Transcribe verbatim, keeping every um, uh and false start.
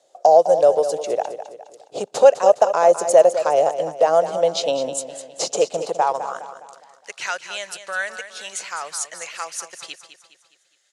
all the nobles of Judah. He put out the eyes of Zedekiah and bound him in chains to take him to Babylon. The Chaldeans burned the king's house and the house of the people.